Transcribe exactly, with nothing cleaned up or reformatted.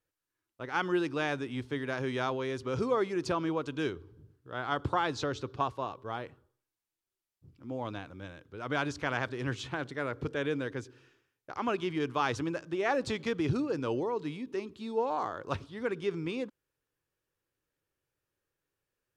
Like, I'm really glad that you figured out who Yahweh is, but who are you to tell me what to do? Right? Our pride starts to puff up, right? More on that in a minute. But I mean, I just kind of have to inter- have to kind of put that in there because I'm going to give you advice. I mean, the, the attitude could be, who in the world do you think you are? Like, you're going to give me advice?